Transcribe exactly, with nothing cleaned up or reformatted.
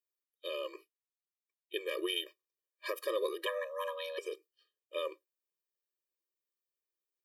um, in that we have kind of let the go and run away with it. Um,